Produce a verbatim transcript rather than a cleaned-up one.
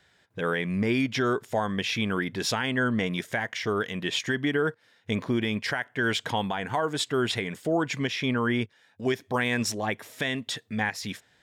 They're a major farm machinery designer, manufacturer, and distributor, including tractors, combine harvesters, hay and forage machinery, with brands like Fendt, Massey